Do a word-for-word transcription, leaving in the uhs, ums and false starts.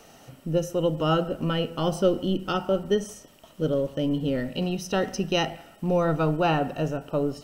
This little bug might also eat off of this little thing here, and you start to get more of a web as opposed